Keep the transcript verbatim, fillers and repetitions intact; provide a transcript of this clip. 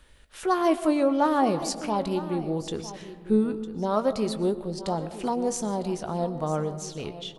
"Fly for your lives!" cried Henry Waters, who, now that his work was done, flung aside his iron bar and sledge.